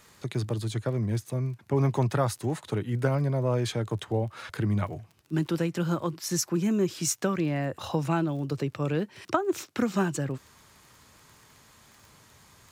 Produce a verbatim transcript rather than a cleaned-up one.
Tak jest bardzo ciekawym miejscem, pełnym kontrastów, które idealnie nadaje się jako tło kryminału. My tutaj trochę odzyskujemy historię chowaną do tej pory. Pan wprowadza również